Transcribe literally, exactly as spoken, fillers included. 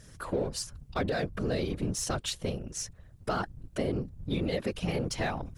Of course, I don't believe in such things, but then you never can tell.